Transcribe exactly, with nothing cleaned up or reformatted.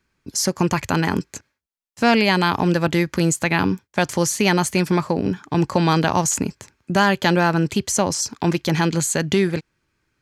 så kontakta Nent. Följ gärna Om det var du på Instagram för att få senaste information om kommande avsnitt. Där kan du även tipsa oss om vilken händelse du vill